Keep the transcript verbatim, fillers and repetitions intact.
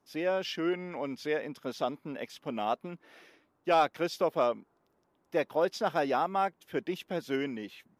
sehr schönen und sehr interessanten Exponaten. Ja, Christopher, der Kreuznacher Jahrmarkt für dich persönlich,